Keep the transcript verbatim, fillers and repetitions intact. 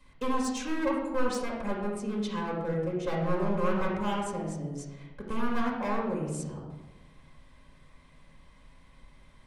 It is true, of course, that pregnancy and childbirth are generally normal processes, but they are not always so.